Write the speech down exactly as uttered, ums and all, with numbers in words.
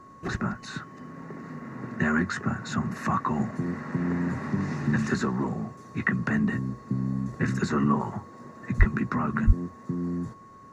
Experts. They're experts on fuck all. If there's a rule, you can bend it. If there's a law, it can be broken.